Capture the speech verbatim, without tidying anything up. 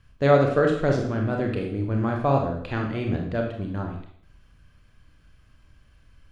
They are the first present my mother gave me when my father, Count Aymon, dubbed me knight.